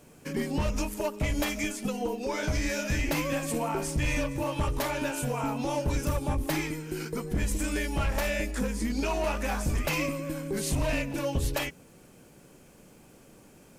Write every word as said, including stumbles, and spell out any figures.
These motherfucking niggas know I'm worthy of the heat. That's why I stay up on my grind, that's why I'm always on my feet. The pistol in my hand, cause you know I got to eat. The swag don't stay.